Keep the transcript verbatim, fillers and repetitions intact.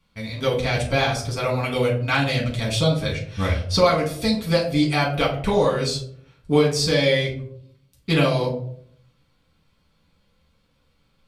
and go catch bass because I don't want to go at nine a m and catch sunfish. Right. So I would think that the abductors would say, you know,